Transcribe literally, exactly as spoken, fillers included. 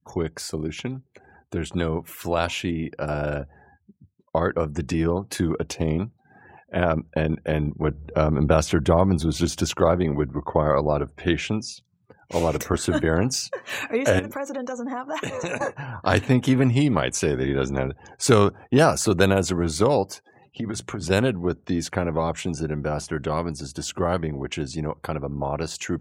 quick solution. There's no flashy uh, art of the deal to attain. Um, and, and what um, Ambassador Dobbins was just describing would require a lot of patience, a lot of perseverance. Are you saying and the president doesn't have that? I think even he might say that he doesn't have it. So, yeah, so then as a result, he was presented with these kind of options that Ambassador Dobbins is describing, which is, you know, kind of a modest troop